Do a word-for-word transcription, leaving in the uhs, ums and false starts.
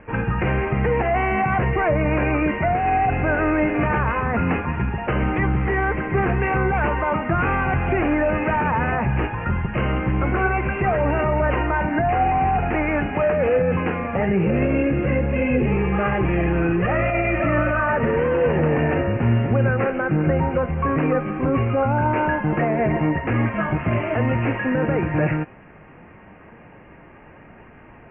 And you kiss me, baby.